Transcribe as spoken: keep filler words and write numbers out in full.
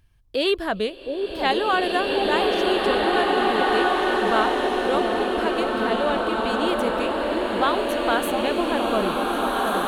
এইভাবে, খেলোয়াড়রা প্রায়শই চলমান মুহূর্তে বা রক্ষণভাগের খেলোয়াড়কে পেরিয়ে যেতে বাউন্স পাস ব্যবহার করে।